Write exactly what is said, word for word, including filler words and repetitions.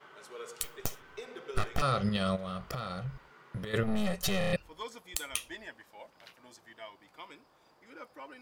Parniała par. Berumiecie. For those of you that have been here before, and for those of you that will be coming, you would have probably